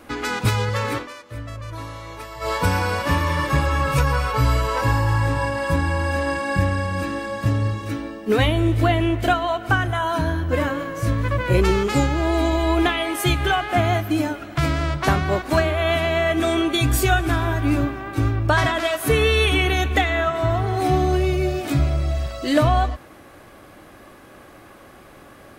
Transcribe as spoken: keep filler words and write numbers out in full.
No encuentro palabras en ninguna enciclopedia, tampoco en un diccionario, para decirte hoy lo